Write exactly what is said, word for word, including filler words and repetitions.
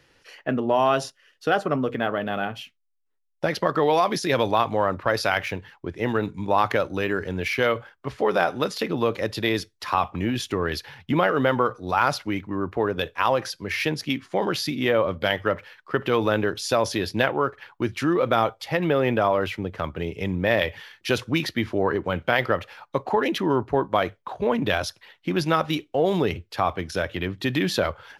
and the laws. So that's what I'm looking at right now, Ash. Thanks, Marco. We'll obviously have a lot more on price action with Imran Malaka later in the show. Before that, let's take a look at today's top news stories. You might remember last week we reported that Alex Mashinsky, former C E O of bankrupt crypto lender Celsius Network, withdrew about ten million dollars from the company in May, just weeks before it went bankrupt. According to a report by CoinDesk, he was not the only top executive to do so.